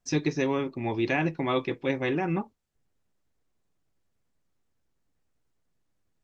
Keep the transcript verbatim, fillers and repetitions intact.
Sé que se vuelve como viral, es como algo que puedes bailar, ¿no?